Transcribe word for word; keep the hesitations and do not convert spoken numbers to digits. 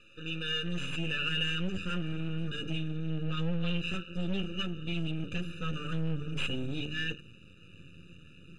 لما نزل على محمد وهو الحق من ربهم كفر عنهم سيئات